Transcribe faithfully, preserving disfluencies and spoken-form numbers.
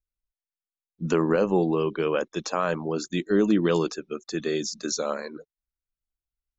The Revell logo at the time was the early relative of today's design.